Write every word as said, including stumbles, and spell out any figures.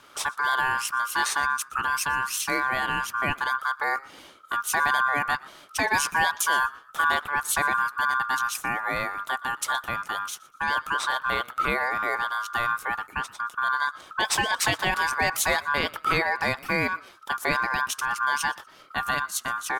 Subredditors, musicians, producers, songwriters, marketing people, and Servant and Ruben. Jeremy's great too. Connect with Servant who's been in the business for a year, get their take on things. We appreciate Made the Peer, Ruben is down for the Christian community. Make sure you check out his website, made the peer dot com, to find the links to his music, events, and services.